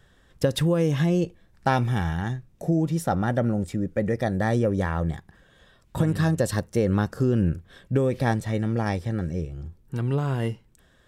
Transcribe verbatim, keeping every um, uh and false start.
จะช่วยให้ตามหาคู่ที่สามารถดำรงชีวิตไปด้วยกันได้ยาวๆเนี่ยค่อนข้างจะชัดเจนมากขึ้นโดยการใช้น้ำลายแค่นั้นเองน้ำลาย